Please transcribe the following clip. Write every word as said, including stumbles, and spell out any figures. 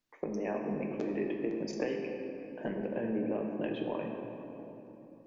from the album included "Big Mistake" and "Only Love Knows Why".